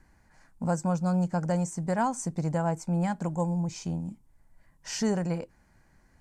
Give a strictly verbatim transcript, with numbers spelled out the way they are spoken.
Возможно, он никогда не собирался передавать меня другому мужчине. Ширли